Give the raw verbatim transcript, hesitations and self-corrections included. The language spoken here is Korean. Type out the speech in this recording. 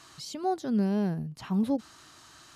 심어주는 장소